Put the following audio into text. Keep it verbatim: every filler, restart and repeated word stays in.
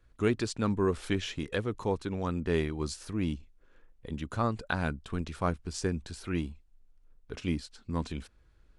Greatest number of fish he ever caught in one day was three, and you can't add twenty-five percent to three. At least, not in